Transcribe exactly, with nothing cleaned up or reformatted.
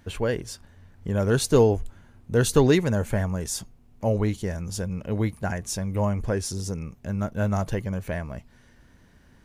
ways. You know, they're still they're still leaving their families on weekends and weeknights and going places and, and, not, and not taking their family.